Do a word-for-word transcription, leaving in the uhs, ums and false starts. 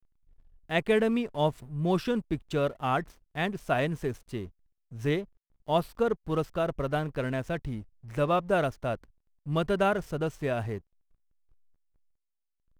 Academy of motion picture arts and सायन्सेसचे, जे Oscar पुरस्कार प्रदान करण्यासाठी जबाबदार असतात, मतदार सदस्य आहेत.